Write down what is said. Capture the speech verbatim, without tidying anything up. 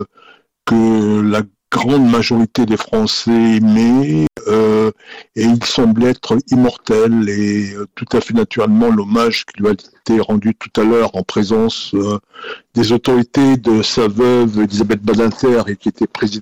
que la grande majorité des Français aimaient, euh, et il semblait être immortel, et euh, tout à fait naturellement l'hommage qui lui a été rendu tout à l'heure en présence euh, des autorités de sa veuve Elisabeth Badinter, et qui était présidente